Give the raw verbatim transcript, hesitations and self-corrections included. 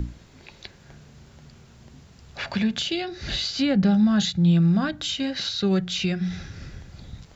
включи все домашние матчи сочи